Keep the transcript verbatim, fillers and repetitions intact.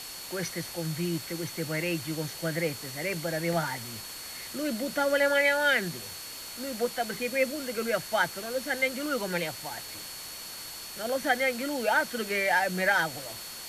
queste sconfitte, questi pareggi con squadrette sarebbero arrivati, lui buttava le mani avanti, lui buttava, perché quei punti che lui ha fatto non lo sa neanche lui come li ha fatti, non lo sa neanche lui, altro che miracolo.